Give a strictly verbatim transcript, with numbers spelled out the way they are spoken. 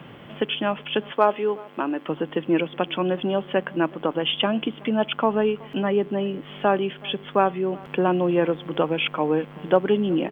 stycznia w Przedsławiu. Mamy pozytywnie rozpatrzony wniosek na budowę ścianki spinaczkowej na jednej z sali w Przedsławiu. Planuję rozbudowę szkoły w Dobryninie.